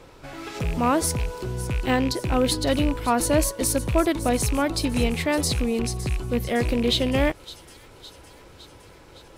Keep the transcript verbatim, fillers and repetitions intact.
Mosque, and our studying process is supported by smart T V and trans screens with air conditioner